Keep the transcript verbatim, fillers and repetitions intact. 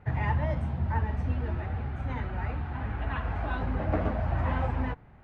Abbott on a team of, I think, ten, right? About twelve.